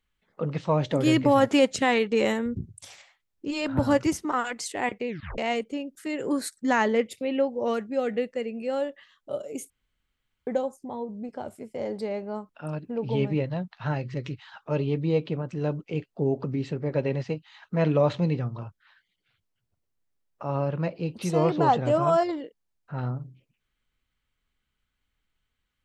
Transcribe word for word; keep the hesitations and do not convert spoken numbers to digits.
उनके फर्स्ट ये ऑडियंस के साथ। बहुत ही अच्छा आइडिया है, ये हाँ बहुत ही स्मार्ट स्ट्रैटेजी है आई थिंक। फिर उस लालच में लोग और भी ऑर्डर करेंगे, और अ, इस वर्ड ऑफ माउथ भी काफी फैल जाएगा और लोगों ये में। भी है ना, हाँ एग्जैक्टली exactly. और ये भी है कि मतलब एक कोक बीस रुपए का देने से मैं लॉस में नहीं जाऊंगा। और मैं एक चीज और सही सोच बात रहा है। था। और हाँ